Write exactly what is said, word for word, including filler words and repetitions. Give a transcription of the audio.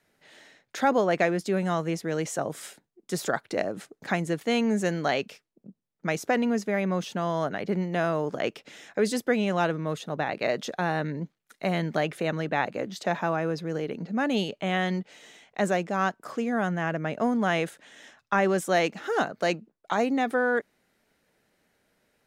trouble. Like I was doing all these really self-destructive kinds of things, and like my spending was very emotional, and I didn't know, like I was just bringing a lot of emotional baggage um, and like family baggage to how I was relating to money. And as I got clear on that in my own life, I was like, huh, like I never